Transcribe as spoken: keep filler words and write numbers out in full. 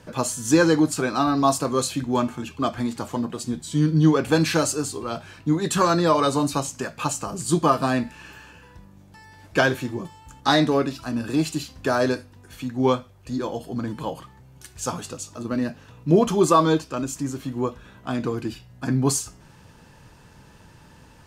Passt sehr, sehr gut zu den anderen Masterverse-Figuren, völlig unabhängig davon, ob das jetzt New Adventures ist oder New Eternia oder sonst was. Der passt da super rein. Geile Figur. Eindeutig eine richtig geile Figur, die ihr auch unbedingt braucht. Ich sage euch das. Also wenn ihr Motu sammelt, dann ist diese Figur eindeutig ein Muss.